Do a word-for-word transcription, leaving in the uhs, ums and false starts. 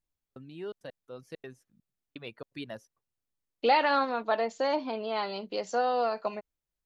News, entonces dime, ¿qué opinas? Claro, me parece genial. Empiezo a comentar.